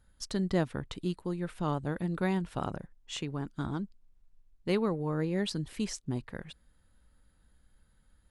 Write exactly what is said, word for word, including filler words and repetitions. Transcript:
must endeavor to equal your father and grandfather," she went on. "They were warriors and feast-makers.